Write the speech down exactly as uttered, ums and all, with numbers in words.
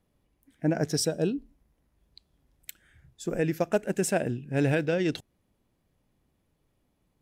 أنا أتساءل سؤالي فقط، أتساءل هل هذا يدخل